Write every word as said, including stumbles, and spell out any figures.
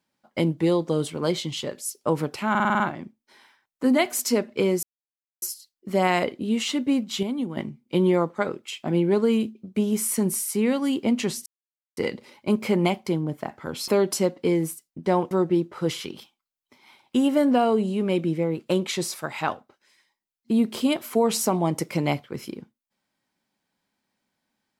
and build those relationships over time. The next tip is that you should be genuine in your approach. I mean, really be sincerely interested in connecting with that person. Third tip is don't ever be pushy. Even though you may be very anxious for help, you can't force someone to connect with you.